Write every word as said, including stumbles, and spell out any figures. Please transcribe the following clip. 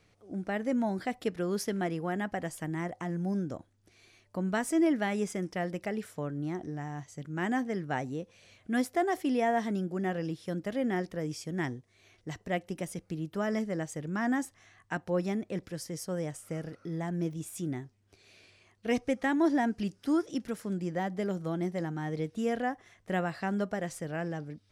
un par de monjas que producen marihuana para sanar al mundo. Con base en el Valle Central de California, las Hermanas del Valle no están afiliadas a ninguna religión terrenal tradicional. Las prácticas espirituales de las hermanas apoyan el proceso de hacer la medicina. Respetamos la amplitud y profundidad de los dones de la Madre Tierra, trabajando para cerrar la,